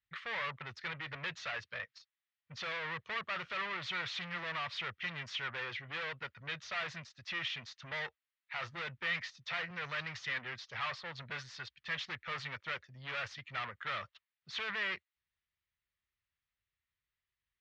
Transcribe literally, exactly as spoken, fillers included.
four, but it's going to be the mid-sized banks. And so a report by the Federal Reserve Senior Loan Officer Opinion Survey has revealed that the mid-sized institutions tumult has led banks to tighten their lending standards to households and businesses, potentially posing a threat to the U S economic growth. The survey